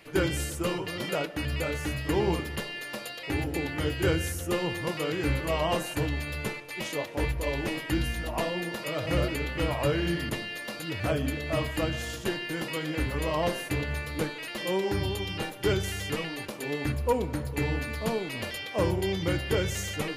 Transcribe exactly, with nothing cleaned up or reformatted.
ولاد الدستور ومدرسة وغير العصر شحطة وتسعة وأربعين الهيئة فشت غير العصر لك قوم مدرسة وقوم قوم قوم قوم قوم مدرسة